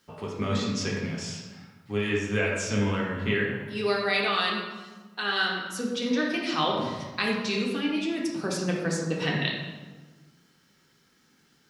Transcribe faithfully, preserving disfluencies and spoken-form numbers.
With motion sickness. Is that similar here? You are right on. Um, so ginger can help. I do find, Andrew, it's person to person dependent.